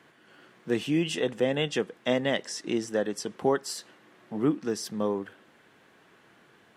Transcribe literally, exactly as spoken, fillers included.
The huge advantage of N X is that it supports rootless mode.